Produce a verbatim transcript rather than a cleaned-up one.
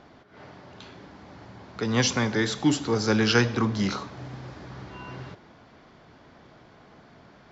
Конечно, это искусство залежать других.